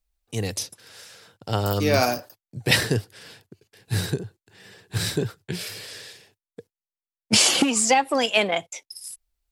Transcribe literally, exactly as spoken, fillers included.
in it. Um, yeah. He's definitely in it.